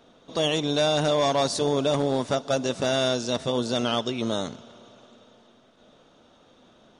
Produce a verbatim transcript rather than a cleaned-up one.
يطع الله ورسوله فقد فاز فوزا عظيما.